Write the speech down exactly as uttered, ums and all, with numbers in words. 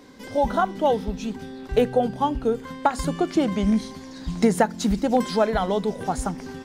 Programme-toi aujourd'hui et comprends que parce que tu es béni, tes activités vont toujours aller dans l'ordre croissant.